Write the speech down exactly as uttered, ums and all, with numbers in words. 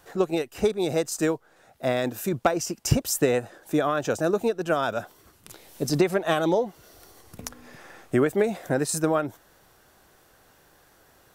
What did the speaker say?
looking at keeping your head still and a few basic tips there for your iron shots. Now looking at the driver, it's a different animal. You with me? Now this is the one